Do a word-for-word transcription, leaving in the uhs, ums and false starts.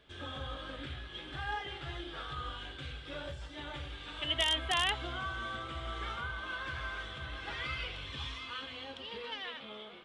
Can you dance that?